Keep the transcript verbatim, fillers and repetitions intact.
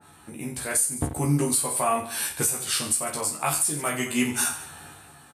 Interessenbekundungsverfahren. Das hat es schon zweitausendachtzehn mal gegeben.